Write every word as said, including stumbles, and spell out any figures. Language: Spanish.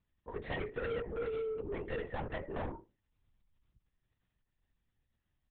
Escuchar historias muy, muy interesantes, ¿no?